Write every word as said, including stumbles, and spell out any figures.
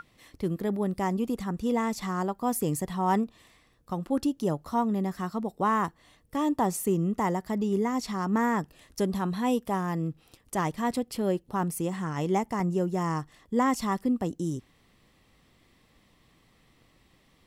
ถึงกระบวนการยุติธรรมที่ล่าช้าแล้วก็เสียงสะท้อนของผู้ที่เกี่ยวข้องเนี่ยนะคะเขาบอกว่าการตัดสินแต่ละคดีล่าช้ามากจนทำให้การจ่ายค่าชดเชยความเสียหายและการเยียวยาล่าช้าขึ้นไปอีก